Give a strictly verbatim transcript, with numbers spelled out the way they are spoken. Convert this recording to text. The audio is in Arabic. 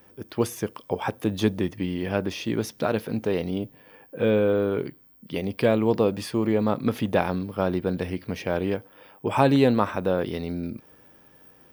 توثق أو حتى تجدد بهذا الشيء، بس بتعرف أنت يعني آه يعني كان الوضع بسوريا ما, ما في دعم غالبا لهيك مشاريع، وحاليا ما حدا يعني